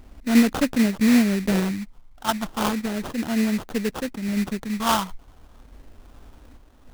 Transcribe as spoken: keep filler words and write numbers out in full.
When the chicken is nearly done, add the fried rice and onions to the chicken and chicken broth.